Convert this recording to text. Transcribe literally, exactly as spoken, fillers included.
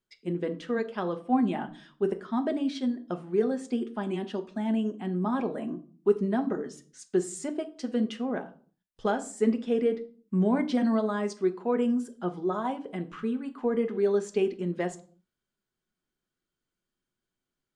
in Ventura, California, with a combination of real estate financial planning and modeling with numbers specific to Ventura, plus syndicated, more generalized recordings of live and pre-recorded real estate invest